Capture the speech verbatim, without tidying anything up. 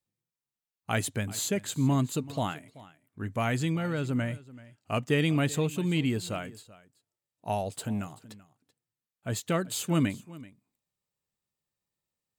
I spent six months applying, revising my resume, updating my social media sites, all to naught. I start swimming.